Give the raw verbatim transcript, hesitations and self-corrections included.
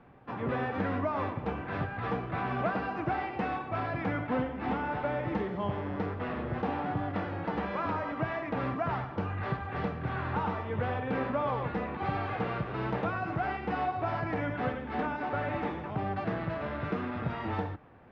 You ready to roll? Well, there ain't nobody to bring my baby home. Well, are you ready to rock? Are you ready to roll? Well, there ain't nobody to bring my baby home.